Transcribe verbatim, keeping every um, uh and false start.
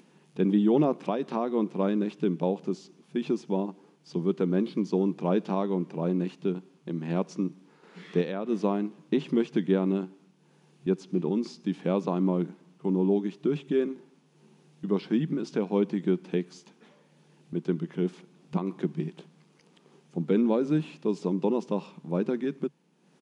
Denn wie Jona drei Tage und drei Nächte im Bauch des Fisches war, so wird der Menschensohn drei Tage und drei Nächte im Herzen der Erde sein. Ich möchte gerne jetzt mit uns die Verse einmal chronologisch durchgehen. Überschrieben ist der heutige Text mit dem Begriff Dankgebet. Von Ben weiß ich, dass es am Donnerstag weitergeht mit